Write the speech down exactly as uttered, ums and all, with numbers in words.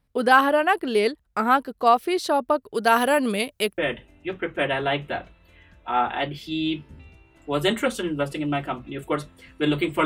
उदाहरणक लेल, अहाँक कॉफी शॉपक उदाहरणमे एकटा You prepared. I like that. Uh, and he was interested in investing in my company. Of course, we're looking for